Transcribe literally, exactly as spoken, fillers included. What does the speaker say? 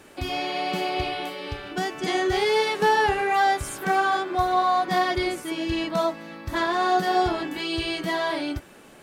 but deliver us from all that is evil. Hallowed be thy name.